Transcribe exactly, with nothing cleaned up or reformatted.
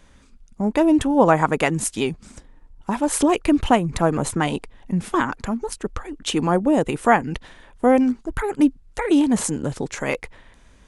I'll go into all I have against you. I have a slight complaint I must make. In fact, I must reproach you, my worthy friend, for an apparently very innocent little trick.